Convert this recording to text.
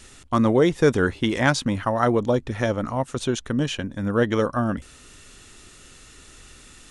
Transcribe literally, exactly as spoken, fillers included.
On the way thither he asked me how I would like to have an officer's commission in the regular army.